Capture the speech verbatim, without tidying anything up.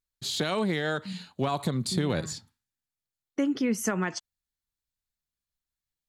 show here. Welcome to yeah. it. Thank you so much.